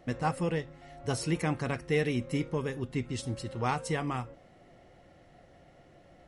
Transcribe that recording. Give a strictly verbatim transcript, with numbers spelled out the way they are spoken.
Metafore da slikam karaktere i tipove u tipičnim situacijama,